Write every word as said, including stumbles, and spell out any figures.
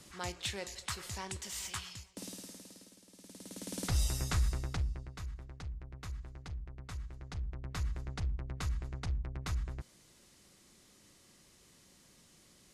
My trip to fantasy.